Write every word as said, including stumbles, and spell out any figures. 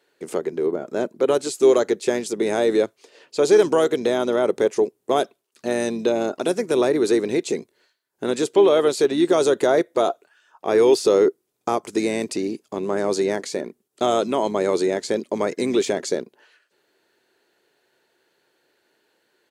can fucking do about that. But I just thought I could change the behaviour. So I see them broken down, they're out of petrol, right? And uh, I don't think the lady was even hitching. And I just pulled over and said, are you guys okay? But I also upped the ante on my Aussie accent. Uh, not on my Aussie accent, on my English accent.